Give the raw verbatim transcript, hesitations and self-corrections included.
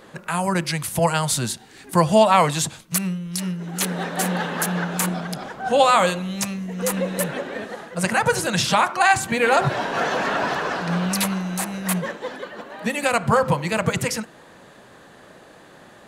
An hour to drink four ounces. For a whole hour, just mm, mm, mm, whole hour. Mm, mm. I was like, can I put this in a shot glass? Speed it up. Mm. Then you gotta burp them. You gotta. It takes an